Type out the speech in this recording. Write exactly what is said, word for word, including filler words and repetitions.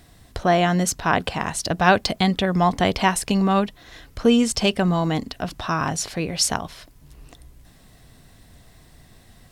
play on this podcast about to enter multitasking mode, please take a moment of pause for yourself.